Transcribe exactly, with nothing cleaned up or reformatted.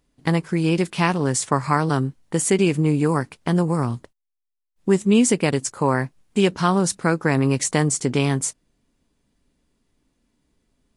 and a creative catalyst for Harlem, the city of New York, and the world. With music at its core, the Apollo's programming extends to dance,